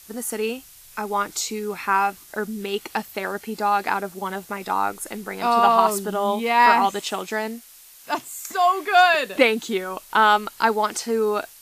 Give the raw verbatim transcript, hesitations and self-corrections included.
in the city, I want to have or make a therapy dog out of one of my dogs and bring him oh, to the hospital yes. for all the children. That's so good. Thank you. Um, I want to